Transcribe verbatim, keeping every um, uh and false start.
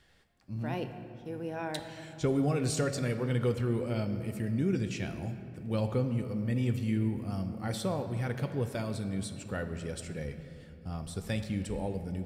Mm-hmm. Right, here we are. So we wanted to start tonight. We're going to go through, um, if you're new to the channel, welcome. You, many of you, um, I saw we had a couple of thousand new subscribers yesterday. Um, so thank you to all of the new